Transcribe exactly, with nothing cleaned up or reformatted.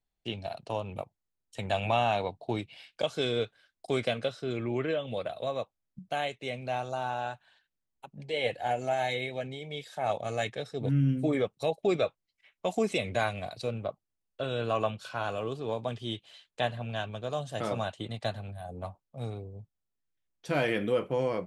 จริงอะต้นแบบเสียงดังมากแบบคุยก็คือคุยกันก็คือรู้เรื่องหมดอะว่าแบบใต้เตียงดาราอัปเดตอะไรวันนี้มีข่าวอะไรก็คือแบบอืมคุยแบบเขาคุยแบบเขาคุยเสียงดังอะจนแบบเออเรารำคาญเรารู้สึกว่าบางทีการทำงานมันก็ต้องใช้ครับ สมาธิในการทำงานเนาะเออใช่เห็นด้วยเพราะว่า